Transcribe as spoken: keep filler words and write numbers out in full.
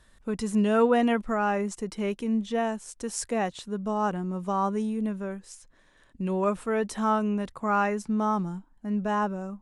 For 'tis no enterprise to take in jest to sketch the bottom of all the universe, nor for a tongue that cries Mama and Babbo.